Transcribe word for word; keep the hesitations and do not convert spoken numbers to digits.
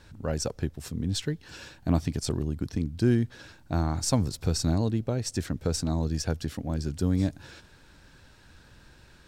raise up people for ministry, and I think it's a really good thing to do. Uh, some of it's personality based. Different personalities have different ways of doing it.